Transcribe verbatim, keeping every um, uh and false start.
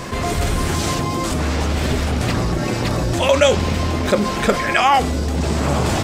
Oh no! Come, come here. No!